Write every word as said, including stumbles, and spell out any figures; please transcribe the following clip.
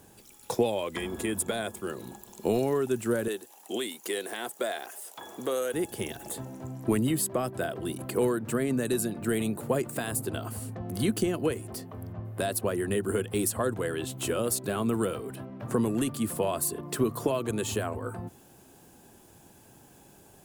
Clog in kid's bathroom, or the dreaded leak in half bath. But it can't. When you spot that leak or drain that isn't draining quite fast enough, you can't wait. That's why your neighborhood Ace Hardware is just down the road. From a leaky faucet to a clog in the shower,